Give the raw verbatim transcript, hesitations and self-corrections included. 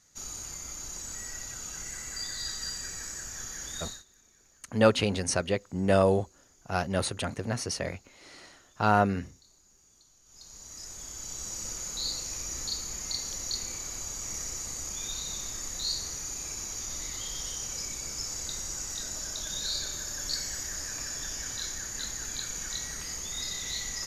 So, no change in subject, no, uh, no subjunctive necessary. Um,